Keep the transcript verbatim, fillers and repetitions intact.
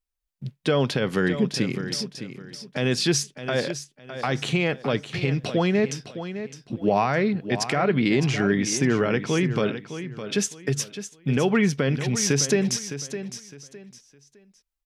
don't have very don't good teams. Very good teams. And it's just, and it's I, just I, I can't like pinpoint like, it. Pinpoint it. Why? Why? It's got to be injuries, be injuries theoretically, theoretically, but, but just it's just nobody's been nobody's consistent. Been consistent.